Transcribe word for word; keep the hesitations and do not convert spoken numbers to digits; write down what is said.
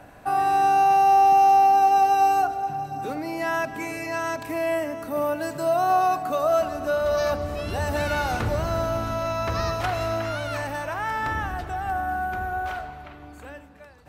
दुनिया की आंखें खोल दो खोल दो लहरा दो लहरा दो।